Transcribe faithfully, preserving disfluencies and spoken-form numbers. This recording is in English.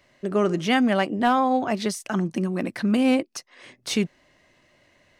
to go to the gym. You're like, no, I just, I don't think I'm going to commit to